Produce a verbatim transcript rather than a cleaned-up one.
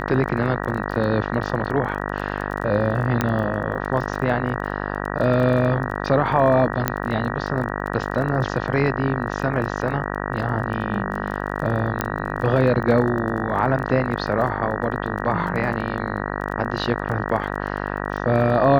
قلت لك ان انا كنت في مرسى مطروح آه، هنا في مصر يعني. آه، بصراحة بن- يعني بص انا بستنى السفرية دي من السنة للسنة يعني. آم، بغير جو، عالم تاني بصراحة، وبرضه البحر يعني محدش يكره البحر. فا اه